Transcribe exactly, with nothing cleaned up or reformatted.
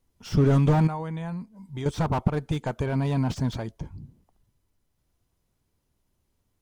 Zure ondoan nagoenean, bihotza paparretik atera nahian hasten zait.